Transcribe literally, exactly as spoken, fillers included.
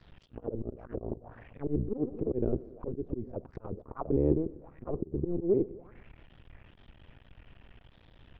And we both join us for this week's episode. Bob and Andy, how's it been the week?